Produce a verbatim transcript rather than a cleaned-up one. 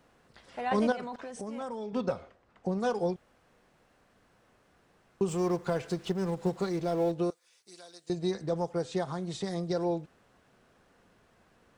Herhalde onlar, demokrasi... onlar oldu da. Onlar oldu. Huzuru kaçtı, kimin hukuku ihlal oldu, ihlal edildi, demokrasiye hangisi engel oldu?